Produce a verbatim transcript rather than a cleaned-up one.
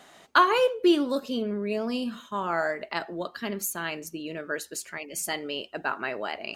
I'd be looking really hard at what kind of signs the universe was trying to send me about my wedding.